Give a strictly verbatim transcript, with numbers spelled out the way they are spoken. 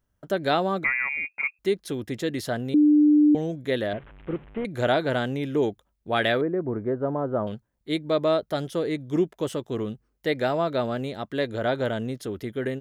आतां गांवांत प्रत्येक चवथीच्या दिसांनी पळोवंक गेल्यार, प्रत्येक घराघरांनी लोक, वाड्यावयले भुरगे जमा जावन, एक बाबा, तांचो एक ग्रूप कसो करून, ते गांवागांवांनी आपल्या घराघरांनी चवथीकडेन